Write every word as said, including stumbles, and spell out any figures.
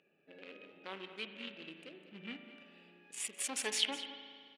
dans le début de l'été, mmh. cette sensation